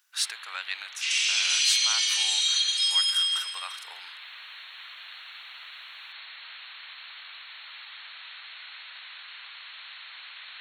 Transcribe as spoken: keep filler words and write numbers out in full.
stukken waarin het uh, smaakvol wordt ge- gebracht om